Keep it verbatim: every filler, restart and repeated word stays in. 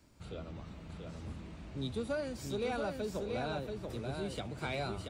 是了嘛，是了嘛。你就算失恋了、分手了，也不至于想不开呀。